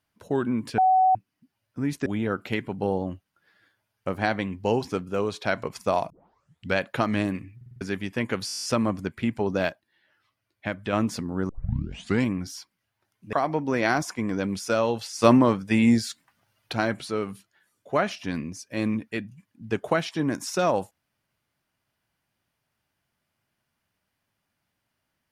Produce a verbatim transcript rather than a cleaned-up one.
important to at least that we are capable of having both of those type of thoughts that come in. Because if you think of some of the people that have done some really things, they're probably asking themselves some of these types of questions. And it the question itself